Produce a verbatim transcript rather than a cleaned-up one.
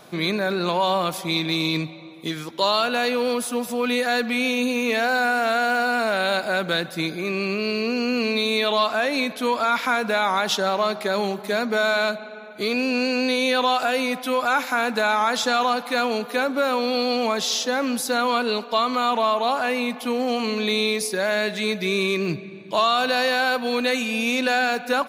من الغافلين إذ قال يوسف لأبيه يا أبت إني رأيت أحد عشر كوكبا إني رأيت أحد عشر كوكبا والشمس والقمر رأيتهم لي ساجدين قال يا بني لا تقل